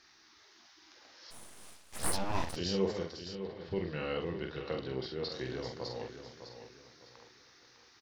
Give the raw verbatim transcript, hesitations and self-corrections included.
тренировка в форме аэробика кардио связка и делаем позвонки.